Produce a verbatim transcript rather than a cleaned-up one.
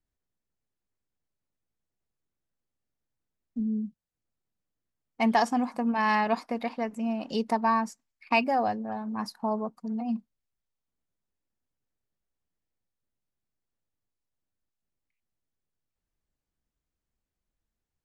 مم. انت اصلا رحت ما رحت الرحلة دي ايه، تبع حاجة ولا مع صحابك ولا ايه؟